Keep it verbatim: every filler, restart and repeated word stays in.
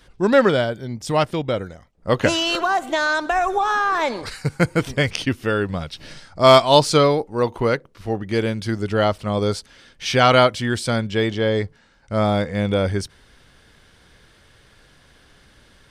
remember that, and so I feel better now. Okay. He was number one. Thank you very much. Uh, also, real quick, before we get into the draft and all this, shout out to your son, J J, uh, and uh, his